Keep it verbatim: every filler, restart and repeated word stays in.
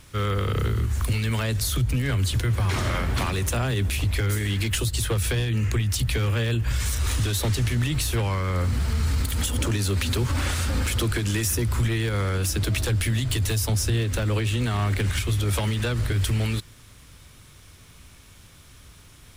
Euh, on aimerait être soutenu un petit peu par, euh, par l'État et puis qu'il y ait quelque chose qui soit fait, une politique euh, réelle de santé publique sur, euh, sur tous les hôpitaux, plutôt que de laisser couler euh, cet hôpital public qui était censé être à l'origine hein, quelque chose de formidable que tout le monde nous